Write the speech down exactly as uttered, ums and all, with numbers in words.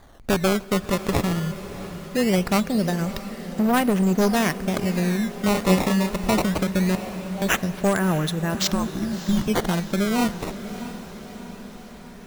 So both looked at the sun. What are they talking about? And why doesn't he go back? That Yvonne, not thinking that the peasants had been less than four hours without stopping. It's time for the rest.